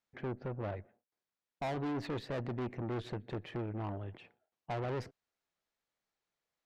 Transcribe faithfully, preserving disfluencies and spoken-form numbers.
truth of life. All these are said to be conducive to true knowledge. All that is